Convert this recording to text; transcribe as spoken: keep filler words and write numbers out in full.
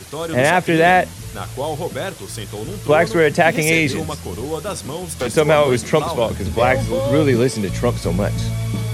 And after that, blacks were attacking Asians. But somehow it was Trump's fault because blacks really listened to Trump so much.